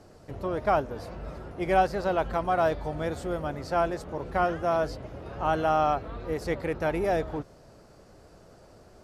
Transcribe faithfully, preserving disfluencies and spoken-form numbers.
de Caldas. Y gracias a la Cámara de Comercio de Manizales por Caldas, a la eh, Secretaría de Cultura